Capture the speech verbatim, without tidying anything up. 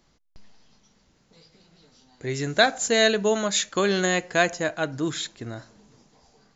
презентация альбома школьная катя адушкина